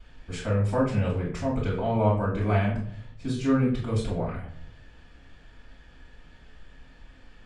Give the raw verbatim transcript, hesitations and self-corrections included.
which had unfortunately trumpeted all aboard the land his journey to Costa Guana.